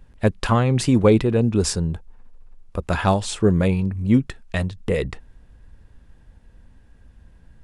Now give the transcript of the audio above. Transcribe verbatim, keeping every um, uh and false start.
At times he waited and listened, but the house remained mute and dead.